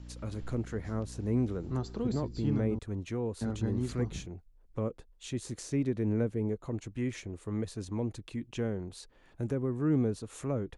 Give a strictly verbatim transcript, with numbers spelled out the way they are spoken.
at a country house in England could not be made to endure such an infliction, but she succeeded in levying a contribution from Missus Montacute Jones, and there were rumours afloat